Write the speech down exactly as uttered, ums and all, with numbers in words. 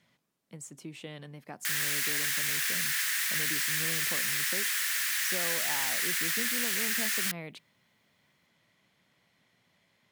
institution, and they've got some really great information, and they do some really important research. So uh, if you're thinking that you're interested in higher education,